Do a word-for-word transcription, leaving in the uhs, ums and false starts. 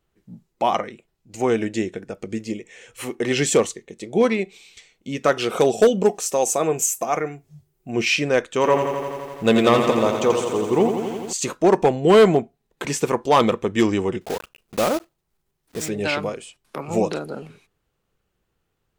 парой. Двое людей, когда победили в режиссерской категории. И также Хелл Холбрук стал самым старым мужчиной-актером, номинантом на актерскую игру. С тех пор, по-моему, Кристофер Пламмер побил его рекорд. Да? Если не да. ошибаюсь. По-моему, вот. да, да.